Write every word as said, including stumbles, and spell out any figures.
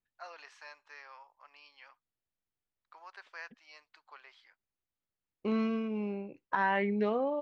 adolescente o, o niño, ¿cómo te fue a ti en tu colegio? Mm, ay, no.